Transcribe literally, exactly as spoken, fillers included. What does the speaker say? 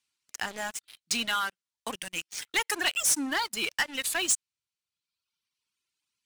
آلاف دينار أردني. لكن رئيس النادي الفيصل